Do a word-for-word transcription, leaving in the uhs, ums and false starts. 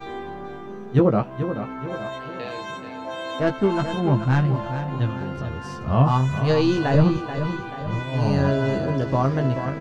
Jodå, jodå, jodå. Jag tog la på mig. Ja, jag gillar, jag gillar, jag gillar. Jag är underbar människa.